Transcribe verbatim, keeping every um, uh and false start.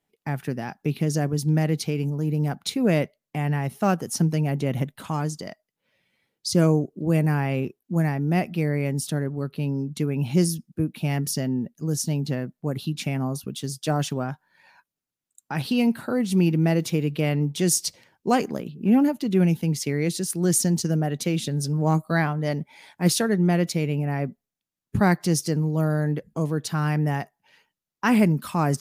after that because I was meditating leading up to it. And I thought that something I did had caused it. So when I, when I met Gary and started working, doing his boot camps and listening to what he channels, which is Joshua, uh, he encouraged me to meditate again, just lightly. You don't have to do anything serious. Just listen to the meditations and walk around. And I started meditating and I practiced and learned over time that I hadn't caused